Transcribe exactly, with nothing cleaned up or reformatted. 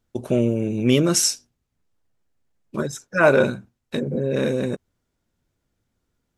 com Minas. Mas, cara, é,